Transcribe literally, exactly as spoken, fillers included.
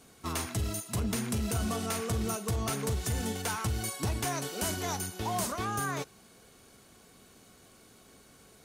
Menunda mengalun lagu-lagu cinta. Like that, like that, alright.